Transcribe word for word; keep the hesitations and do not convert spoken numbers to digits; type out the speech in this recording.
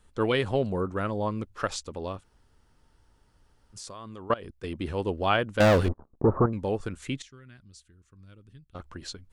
Their way homeward ran along the crest of a bluff. On the right, they beheld a wide valley, differing both in feature and atmosphere from that of the Hintock precinct.